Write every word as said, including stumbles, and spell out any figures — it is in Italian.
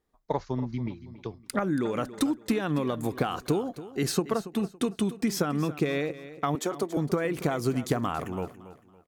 approfondimento. Allora, tutti hanno l'avvocato e soprattutto tutti sanno che a un certo punto è il caso di chiamarlo.